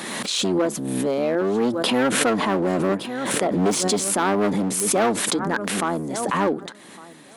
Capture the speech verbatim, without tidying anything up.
She was very careful, however, that Mister Cyril himself did not find this out.